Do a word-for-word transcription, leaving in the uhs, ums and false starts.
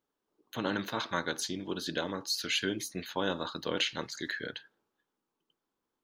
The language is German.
Von einem Fachmagazin wurde sie damals zur schönsten Feuerwache Deutschlands gekürt.